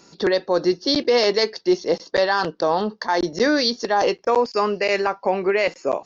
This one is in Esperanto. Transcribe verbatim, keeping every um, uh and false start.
tre pozitive elektis Esperanton kaj ĝuis la etoson de la kongreso.